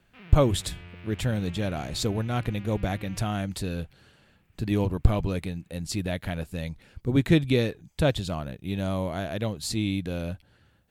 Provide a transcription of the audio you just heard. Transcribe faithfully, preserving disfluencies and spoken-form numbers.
post Return of the Jedi. So we're not going to go back in time to to the Old Republic and, and see that kind of thing. But we could get touches on it. You know, I, I don't see the